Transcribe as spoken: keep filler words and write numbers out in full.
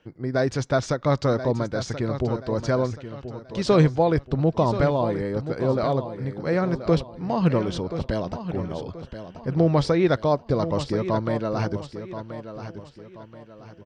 mitä itse asiassa tässä katsojakommenteissakin on puhuttu, että siellä on kisoihin valittu mukaan pelaajia, joille al- niinku, ei annettu edes mahdollisuutta pelata kunnolla. Et muun muassa Iida Kattilakoski, joka on meidän lähetyksessä,